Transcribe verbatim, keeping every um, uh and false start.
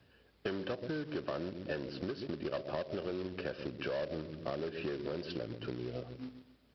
Im Doppel gewann Anne Smith mit ihrer Partnerin Cathy Jordan alle vier Grand-Slam-Turniere.